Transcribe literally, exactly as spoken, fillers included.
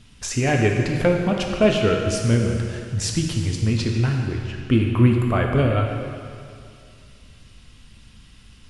He added that he felt much pleasure at this moment in speaking his native language, being Greek by birth.